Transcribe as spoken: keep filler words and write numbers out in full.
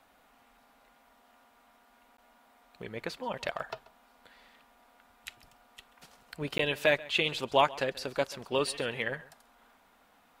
We make a smaller tower. We can in fact change the block type, so I've got some glowstone here.